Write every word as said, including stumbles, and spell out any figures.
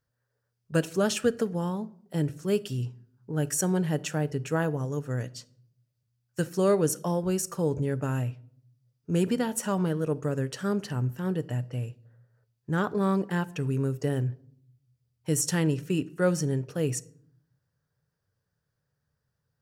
but flush with the wall and flaky, like someone had tried to drywall over it. The floor was always cold nearby. Maybe that's how my little brother Tom Tom found it that day, not long after we moved in. His tiny feet frozen in place,